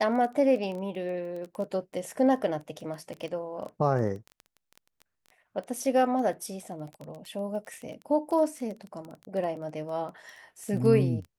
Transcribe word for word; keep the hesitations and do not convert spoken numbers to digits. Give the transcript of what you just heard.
ってあんまテレビ見ることって少なくなってきましたけど、はい。私がまだ小さな頃、小学生、高校生とかまぐらいまでは、すごいうん。